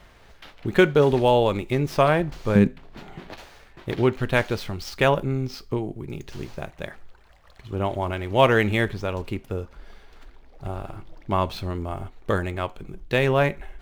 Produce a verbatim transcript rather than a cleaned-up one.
We could build a wall on the inside, but it would protect us from skeletons. Oh, we need to leave that there, because we don't want any water in here, because that'll keep the uh, mobs from uh, burning up in the daylight.